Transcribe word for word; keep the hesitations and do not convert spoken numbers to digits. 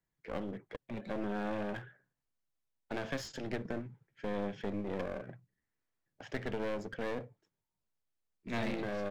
أقول لك أنا أنا فاشل جدا في في إني أفتكر ذكريات من ايوه